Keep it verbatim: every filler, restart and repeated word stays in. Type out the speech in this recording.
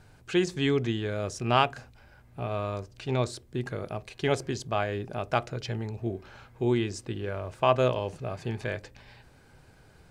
Please view the uh, S N A C uh, keynote speaker, uh, keynote speech by uh, Doctor Chen Ming Hu, who is the uh, father of uh, FinFET.